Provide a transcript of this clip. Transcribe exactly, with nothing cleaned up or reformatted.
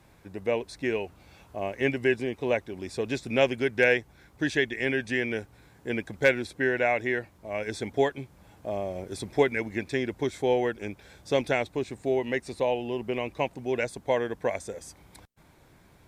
to develop skill uh, individually and collectively. So just another good day. Appreciate the energy and the, and the competitive spirit out here. Uh, it's important. Uh, it's important that we continue to push forward, and sometimes pushing forward makes us all a little bit uncomfortable. That's a part of the process.